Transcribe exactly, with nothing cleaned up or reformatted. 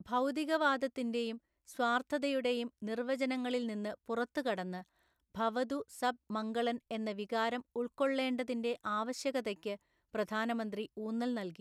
ഭൗതികവാദത്തിന്റെയും സ്വാർത്ഥതയുടെയും നിർവചനങ്ങളിൽനിന്ന് പുറത്തുകടന്ന്, ഭവതു sub മംഗളൻ എന്ന വികാരം ഉൾക്കൊള്ളേണ്ടതിന്റെ ആവശ്യകതയ്ക്ക് പ്രധാനമന്ത്രി ഊന്നൽ നൽകി.